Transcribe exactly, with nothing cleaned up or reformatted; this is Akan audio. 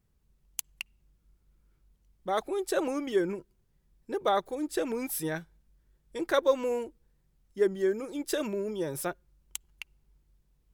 Baako nkyɛmu mmienu ne baako nkyɛmu nsia nka bɔ mu yɛ mmienu nkyɛmu mmiɛnsa.